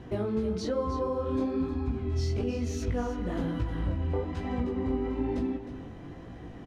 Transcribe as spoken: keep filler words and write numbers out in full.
E ogni giorno si scalda.